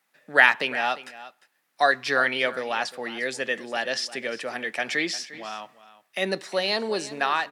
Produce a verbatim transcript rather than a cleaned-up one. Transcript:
wrapping, wrapping up, up our journey over the last four years that had led us to go to one hundred countries. Wow. And the plan was not